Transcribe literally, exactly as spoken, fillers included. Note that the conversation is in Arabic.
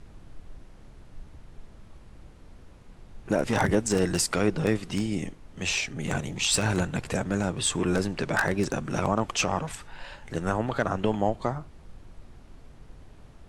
لا، في حاجات زي السكاي دايف دي مش يعني مش سهلة انك تعملها بسهولة، لازم تبقى حاجز قبلها، وانا مكنتش اعرف، لان هما كان عندهم موقع